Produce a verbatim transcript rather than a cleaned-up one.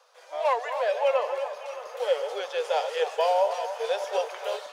Come on, rematch. What up? Well, we're just out here to ball, and that's what we know.